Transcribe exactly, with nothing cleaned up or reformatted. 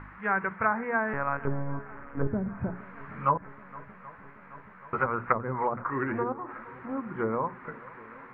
Ja, do Prahy a jela do Liberce. No, to jsem ve správném vlaku, no, dobře, no. Tak